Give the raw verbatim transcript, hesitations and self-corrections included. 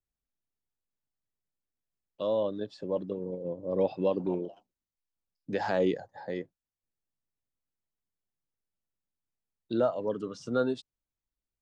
اه نفسي برضو اروح برضو. دي حقيقة، دي حقيقة. لا برضو، بس انا نفسي